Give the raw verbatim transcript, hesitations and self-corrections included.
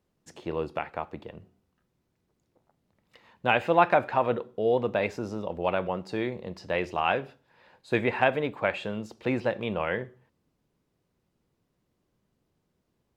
kilos back up again. Now, I feel like I've covered all the bases of what I want to in today's live. So if you have any questions, please let me know.